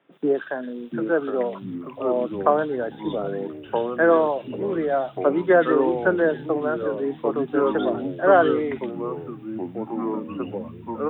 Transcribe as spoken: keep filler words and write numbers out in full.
တရားခံတွေဆက်ဆက်ပြီးတော့ဆောင်းရနေတာရှိပါတယ်အဲ့တော့အခုတွေကဗတိကျသူဆက်လက်စုံစမ်းစစ်ဆေးဖော်ထုတ်ချက်ဖြစ်ပါတယ်အဲ့ဒါလေးစုံစမ်းစစ်ဆေးဖော်ထုတ်ချက်ဖြစ်ပါတယ်